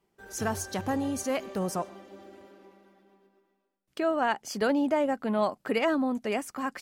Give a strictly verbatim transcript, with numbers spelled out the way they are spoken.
スラスジャパニーズへどうぞ。今日はシドニー大学のクレアモント靖子博